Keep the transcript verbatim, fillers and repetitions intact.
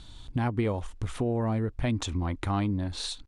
Now be off, before I repent of my kindness.